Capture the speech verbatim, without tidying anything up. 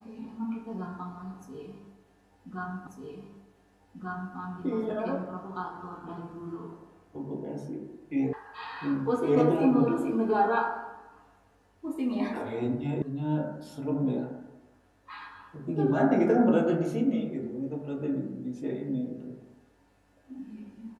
emang kita gampang banget sih, gampang sih, gampang dimasukin iya. provokator dari dulu. Provokasi. Iya. Pusing kan sih ngurusin negara, pusing ya. Kayaknya serem ya. Tapi gimana kita kan berada di sini gitu, kita berada di Indonesia ini. Gitu.